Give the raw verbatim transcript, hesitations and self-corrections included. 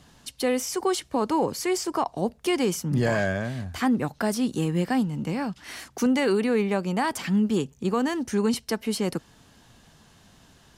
집재를 쓰고 싶어도 쓸 수가 없게 돼 있습니다. 예. 단 몇 가지 예외가 있는데요. 군대 의료 인력이나 장비, 이거는 붉은 십자 표시에도